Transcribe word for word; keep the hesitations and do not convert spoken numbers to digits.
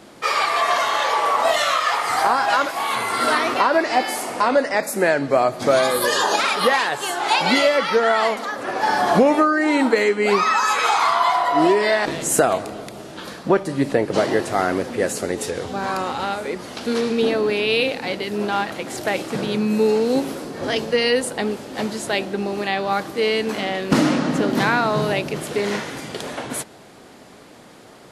I, I'm, I'm an X, I'm an X-Men buff, but yes, yeah, girl, Wolverine, baby, yeah. So, what did you think about your time with P S twenty-two? Wow, uh, it blew me away. I did not expect to be moved like this. I'm, I'm just like the moment I walked in, and until now, like it's been.